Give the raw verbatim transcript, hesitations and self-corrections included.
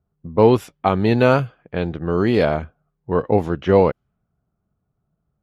Both Amina and Maria were overjoyed.